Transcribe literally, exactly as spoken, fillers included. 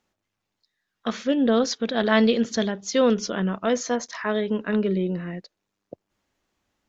Auf Windows wird allein die Installation zu einer äußerst haarigen Angelegenheit.